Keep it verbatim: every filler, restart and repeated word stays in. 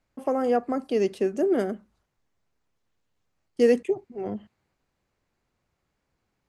falan yapmak gerekir, değil mi? Gerek yok mu?